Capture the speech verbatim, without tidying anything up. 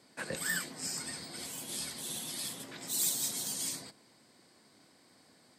అదే